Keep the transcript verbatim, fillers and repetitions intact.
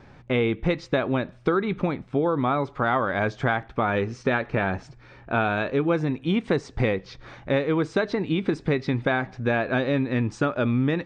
a pitch that went thirty point four miles per hour as tracked by StatCast. Uh, it was an E F I S pitch. It was such an E F I S pitch, in fact, that uh, and and so a minute